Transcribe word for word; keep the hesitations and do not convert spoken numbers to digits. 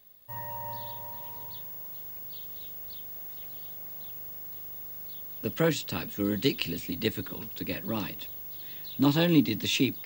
The prototypes were ridiculously difficult to get right. Not only did the sheep